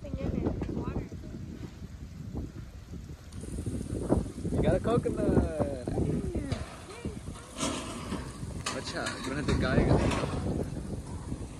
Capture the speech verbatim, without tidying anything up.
You got a coconut. Watch out. You want to hit the guy?